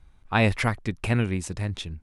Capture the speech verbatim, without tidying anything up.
I attracted Kennedy's attention.